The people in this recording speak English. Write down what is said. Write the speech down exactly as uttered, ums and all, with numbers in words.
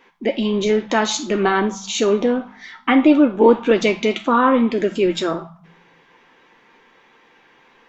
The angel touched the man's shoulder, and they were both projected far into the future.